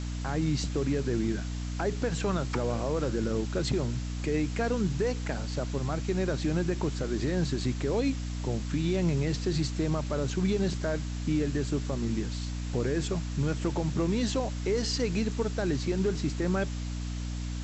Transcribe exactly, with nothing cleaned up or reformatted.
hay historias de vida. Hay personas trabajadoras de la educación que dedicaron décadas a formar generaciones de costarricenses y que hoy confían en este sistema para su bienestar y el de sus familias. Por eso, nuestro compromiso es seguir fortaleciendo el sistema de